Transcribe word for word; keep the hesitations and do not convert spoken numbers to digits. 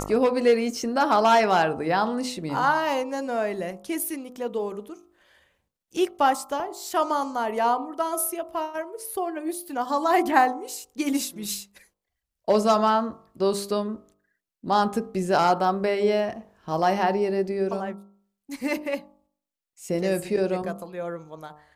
Eski hobileri içinde halay vardı. Yanlış mıyım? Aynen öyle. Kesinlikle doğrudur. İlk başta şamanlar yağmur dansı yaparmış. Sonra üstüne halay gelmiş, gelişmiş. O zaman dostum, mantık bizi A'dan B'ye, halay her yere diyorum. Halay. Seni Kesinlikle öpüyorum. katılıyorum buna.